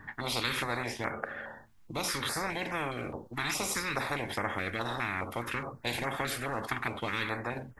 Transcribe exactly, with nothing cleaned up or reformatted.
مش في باريس لا. بس وخصوصا برضه باريس السيزون ده حلو بصراحة، هي بقى لها فترة، هي في الأول خالص في دوري الأبطال كانت واقعة جدا،